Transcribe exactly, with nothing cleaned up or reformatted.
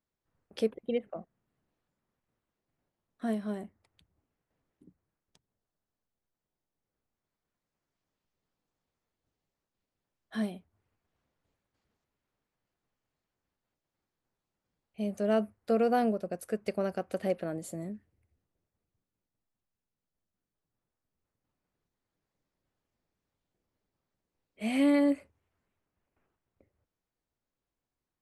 潔癖ですか？はいはい。はい。えー、ドラ、泥団子とか作ってこなかったタイプなんですね。えー、